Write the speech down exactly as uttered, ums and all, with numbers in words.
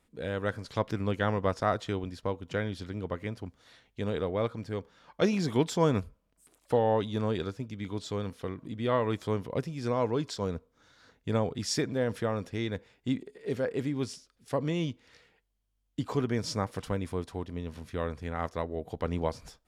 uh, reckons Klopp didn't like Amrabat's attitude when they spoke with January, so they didn't go back into him. United are welcome to him. I think he's a good signing for United. I think he'd be a good signing for. He'd be all right for. I think he's an all right signing. You know, he's sitting there in Fiorentina. He if if he was for me, he could have been snapped for twenty-five, thirty million from Fiorentina after that World Cup, and he wasn't.